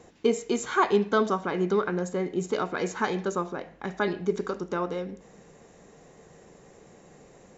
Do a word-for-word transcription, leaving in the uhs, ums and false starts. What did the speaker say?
it's it's hard in terms of like they don't understand instead of like it's hard in terms of like I find it difficult to tell them